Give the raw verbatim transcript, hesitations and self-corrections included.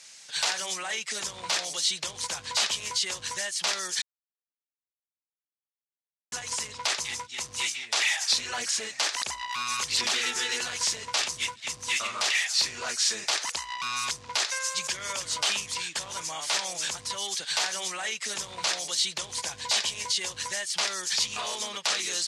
I don't like her no more, but she don't stop. She can't chill, that's word. Likes it. Yeah, yeah, yeah, yeah. She likes it. She really, really likes it. Yeah, yeah, yeah, yeah. Uh, she likes it. Your girl, she keeps calling my phone. I told her I don't like her no more, but she don't stop. She can't chill, that's word. She all on the players.